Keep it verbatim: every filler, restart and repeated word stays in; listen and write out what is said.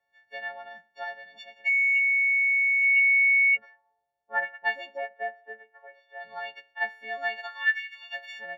I feel like